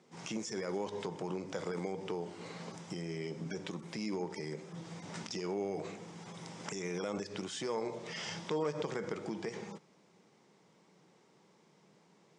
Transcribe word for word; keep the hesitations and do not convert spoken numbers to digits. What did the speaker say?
quince de agosto por un terremoto eh, destructivo que llevó eh, gran destrucción. Todo esto repercute